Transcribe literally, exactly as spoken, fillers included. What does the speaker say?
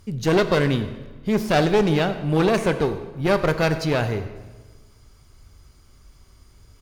जलपर्णी ही salvinia molesta या प्रकारची आहे.